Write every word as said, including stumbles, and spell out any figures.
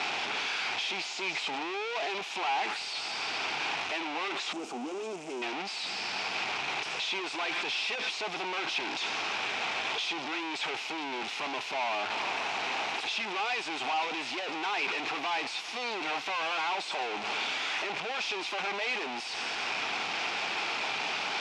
She seeks wool and flax and works with willing hands. She is like the ships of the merchant. She brings her food from afar. She rises while it is yet night and provides food for her household and portions for her maidens.